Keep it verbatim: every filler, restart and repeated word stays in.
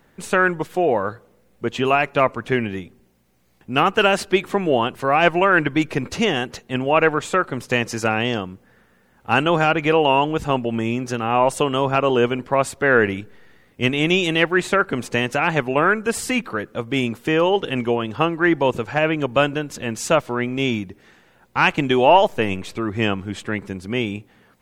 concerned before, but you lacked opportunity. Not that I speak from want, for I have learned to be content in whatever circumstances I am. I know how to get along with humble means, and I also know how to live in prosperity. In any and every circumstance, I have learned the secret of being filled and going hungry, both of having abundance and suffering need. I can do all things through Him who strengthens me.